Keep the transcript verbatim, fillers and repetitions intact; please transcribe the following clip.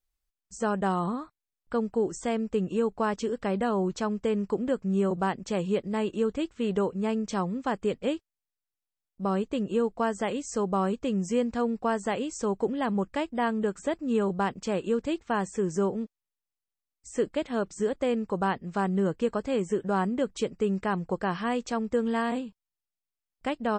Do đó, công cụ xem tình yêu qua chữ cái đầu trong tên cũng được nhiều bạn trẻ hiện nay yêu thích vì độ nhanh chóng và tiện ích. Bói tình yêu qua dãy số. Bói tình duyên thông qua dãy số cũng là một cách đang được rất nhiều bạn trẻ yêu thích và sử dụng. Sự kết hợp giữa tên của bạn và nửa kia có thể dự đoán được chuyện tình cảm của cả hai trong tương lai. Cách đo